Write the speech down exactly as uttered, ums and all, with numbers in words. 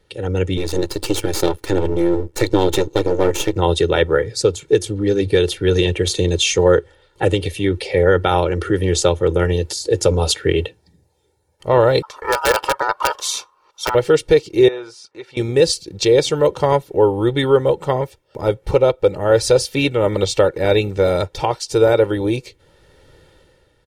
and I'm going to be using it to teach myself kind of a new technology, like a large technology library. So it's it's really good. It's really interesting. It's short. I think if you care about improving yourself or learning, it's it's a must read. All right. Yeah, thank you very much. So my first pick is, if you missed J S Remote Conf or Ruby Remote Conf, I've put up an R S S feed, and I'm going to start adding the talks to that every week.